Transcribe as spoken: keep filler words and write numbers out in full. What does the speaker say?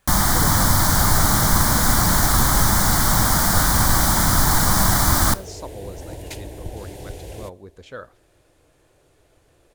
As supple as Lincoln did before he went to dwell with the sheriff.